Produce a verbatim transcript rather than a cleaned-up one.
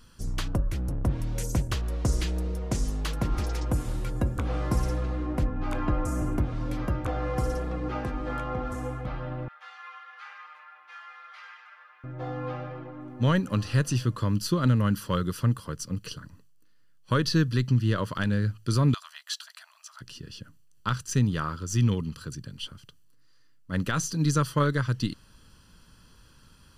Moin und herzlich willkommen zu einer neuen Folge von Kreuz und Klang. Heute blicken wir auf eine besondere Wegstrecke in unserer Kirche. achtzehn Jahre Synodenpräsidentschaft. Mein Gast in dieser Folge hat die